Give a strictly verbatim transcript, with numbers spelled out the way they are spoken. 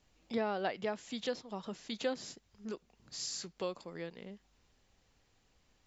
Yeah, like their features !wah! her features look super Korean eh